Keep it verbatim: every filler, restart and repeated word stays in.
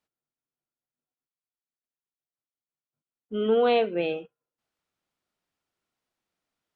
nueve